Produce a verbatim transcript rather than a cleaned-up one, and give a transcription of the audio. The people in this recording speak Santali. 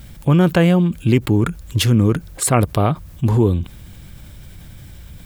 ᱚᱱᱟ ᱛᱟᱭᱚᱢ ᱞᱤᱯᱩᱨ, ᱡᱷᱩᱱᱩᱨ, ᱥᱟᱲᱯᱟ, ᱵᱷᱩᱣᱟᱹᱝ᱾